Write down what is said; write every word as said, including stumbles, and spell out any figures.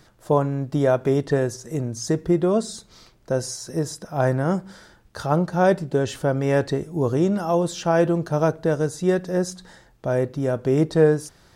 von Diabetes insipidus. Das ist eine Krankheit, die durch vermehrte Urinausscheidung charakterisiert ist. Bei Diabetes